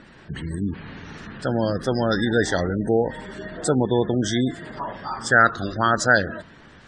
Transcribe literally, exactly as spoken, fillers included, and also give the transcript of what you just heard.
便宜，这么这么一个小人锅，这么多东西，加同花菜。